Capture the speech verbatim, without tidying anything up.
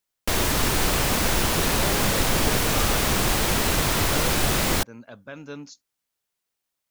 An abandoned